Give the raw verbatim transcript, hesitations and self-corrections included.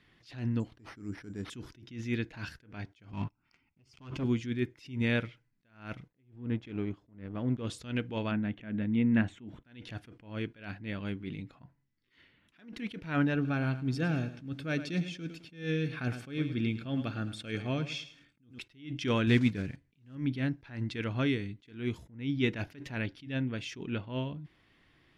چند نقطه شروع شده، سوختگی زیر تخت بچه ها، اثبات وجود تینر در ایوون جلوی خونه و اون داستان باور نکردنی نسوختن کف پاهای برهنه آقای ویلینگهام. همینطوری که پرونده رو ورق میزد متوجه شد که حرفای ویلینگهام و همسایه‌هاش نکته جالبی داره. اینا میگن پنجره‌های جلوی خونه یه دفعه ترکیدن و شعله‌ها